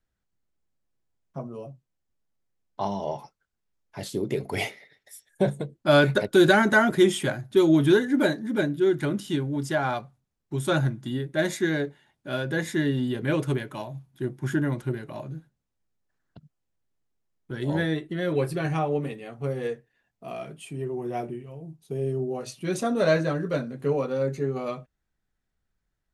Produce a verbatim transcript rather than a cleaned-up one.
差不多。哦，还是有点贵。呃，当对，当然当然可以选。就我觉得日本日本就是整体物价不算很低，但是呃，但是也没有特别高，就不是那种特别高的。对，因哦，为因为我基本上我每年会呃去一个国家旅游，所以我觉得相对来讲，日本的给我的这个